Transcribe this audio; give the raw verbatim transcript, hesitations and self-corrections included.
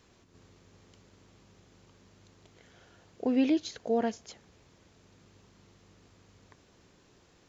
увеличь скорость